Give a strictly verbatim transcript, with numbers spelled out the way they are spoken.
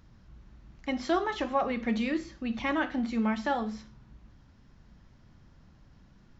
And so much of what we produce, we cannot consume ourselves.